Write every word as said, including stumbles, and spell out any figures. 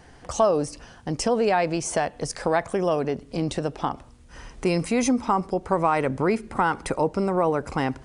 closed until the I V set is correctly loaded into the pump. The infusion pump will provide a brief prompt to open the roller clamp